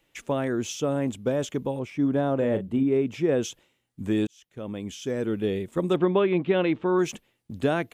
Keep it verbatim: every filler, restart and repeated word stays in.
Fires Signs basketball shootout at D H S this coming Saturday. From the Vermilion County First dot